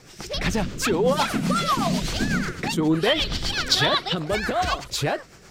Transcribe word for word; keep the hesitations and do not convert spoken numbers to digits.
가자. 좋아. 좋은데? 샷! 한 번 더. 샷!